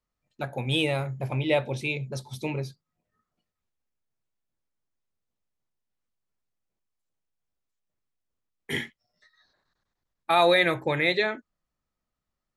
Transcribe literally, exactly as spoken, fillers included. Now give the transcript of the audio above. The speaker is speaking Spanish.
la comida, la familia de por sí, las costumbres. Ah, bueno, con ella.